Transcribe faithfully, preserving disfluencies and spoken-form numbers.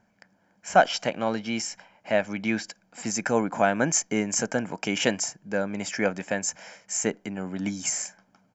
such technologies have reduced physical requirements in certain vocations, the Ministry of Defence said in a release